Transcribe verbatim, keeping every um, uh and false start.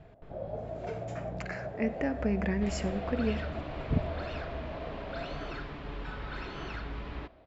это поиграем в веселый курьер